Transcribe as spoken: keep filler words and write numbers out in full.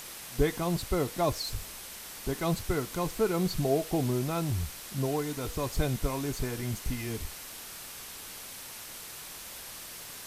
Det kan spøkas. Det kan spøkas for de små kommunene nå i disse sentraliseringstider.